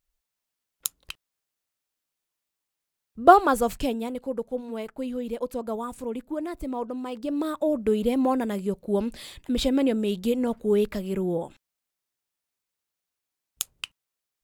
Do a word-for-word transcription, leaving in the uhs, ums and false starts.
Bomas of Kenya ni kundu kumwe kuihuire utonga wa bururi kuona ati maundu maingi ma unduire monanagio kuo na micemanio mingi no kuikagirwo.